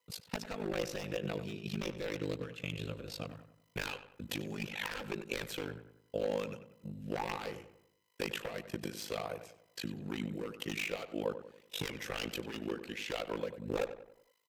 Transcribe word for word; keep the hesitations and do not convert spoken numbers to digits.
has come away saying that, no, he, he made very deliberate changes over the summer. Now, do we have an answer on why they tried to decide to rework his shot, or him trying to rework his shot, or like what